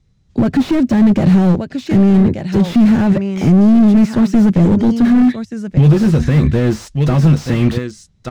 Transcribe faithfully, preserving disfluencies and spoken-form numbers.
What could she have done to get help? What could she have I mean, done to get help? Did she have I mean, any resources available to her? Well, this is the thing. There's well, doesn't seem to